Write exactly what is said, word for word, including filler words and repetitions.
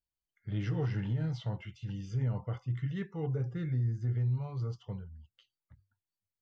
Les jours juliens sont utilisés en particulier pour dater les événements astronomiques.